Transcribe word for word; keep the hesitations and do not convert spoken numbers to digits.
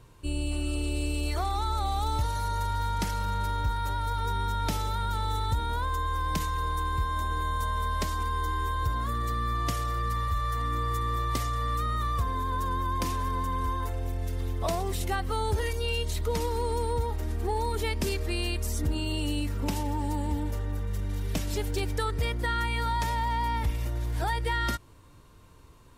Ouška tvou hrníčku může ti být smíchu, že v těchto detailech hledá